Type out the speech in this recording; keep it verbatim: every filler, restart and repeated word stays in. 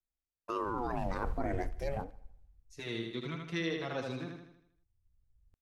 No hay nada por el estilo. Sí, yo creo que la relación de